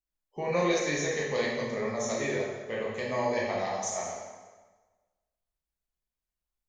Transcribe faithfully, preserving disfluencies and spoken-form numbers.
Juno les dice que puede encontrar una salida, pero que no dejará a Sara.